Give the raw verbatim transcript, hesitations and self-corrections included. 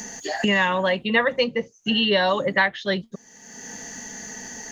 You know, like you never think the C E O is actually